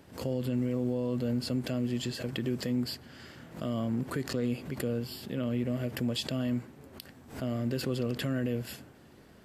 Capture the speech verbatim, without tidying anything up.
calls in real world, and sometimes you just have to do things um, quickly because you know you don't have too much time. Uh, this was an alternative